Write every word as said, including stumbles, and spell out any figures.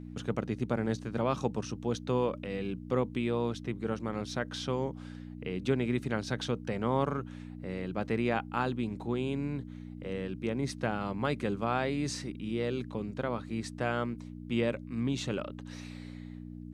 Los que participan en este trabajo, por supuesto, el propio Steve Grossman al saxo, eh, Johnny Griffin al saxo tenor, eh, el batería Alvin Quinn, el pianista Michael Weiss y el contrabajista Pierre Michelot.